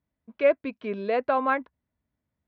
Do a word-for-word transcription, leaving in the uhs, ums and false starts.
सामके पिकिल्ले तोमाट